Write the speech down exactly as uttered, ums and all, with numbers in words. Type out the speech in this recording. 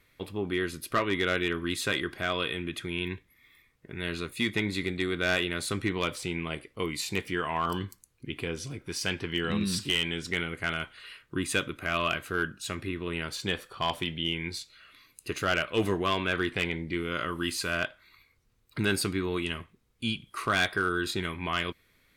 multiple beers, it's probably a good idea to reset your palate in between. And there's a few things you can do with that. You know, some people I've seen like, oh, you sniff your arm because like the scent of your own mm. skin is going to kind of reset the palate. I've heard some people, you know, sniff coffee beans to try to overwhelm everything and do a, a reset. And then some people, you know, eat crackers, you know, mild